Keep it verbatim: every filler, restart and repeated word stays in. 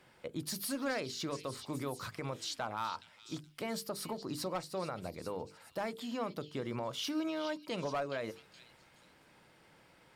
いつつぐらい仕事副業を掛け持ちしたら、一見するとすごく忙しそうなんだけど、大企業の時よりも収入は いってんご 倍ぐらいで